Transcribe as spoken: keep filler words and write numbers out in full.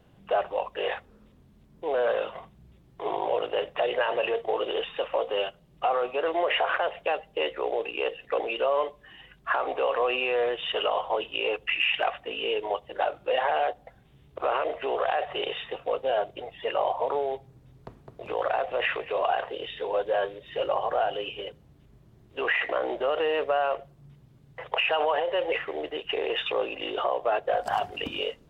در واقع مورد در این عملیات مورد استفاده قرار گرفت، مشخص کرد که جمهوری اسلامی ایران هم دارای سلاح‌های پیشرفته متنوع هست و هم جرأت استفاده از این سلاح‌ها رو جرأت و شجاعت استفاده از این سلاح‌ها رو علیه دشمن داره و شواهد نشون میده که اسرائیلی‌ها بعد از حمله